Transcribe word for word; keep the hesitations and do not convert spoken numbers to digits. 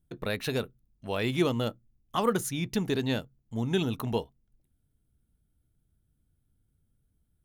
പ്രേക്ഷകർ വൈകി വന്ന് അവരുടെ സീറ്റും തിരഞ്ഞ് മുന്നിൽ നിൽക്കുമ്പോ